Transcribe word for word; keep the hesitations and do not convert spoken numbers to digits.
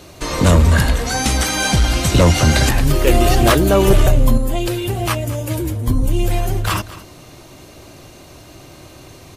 நான் உன்னை லவ் பண்றேன். அன்கண்டிஷனல் லவ் தான்.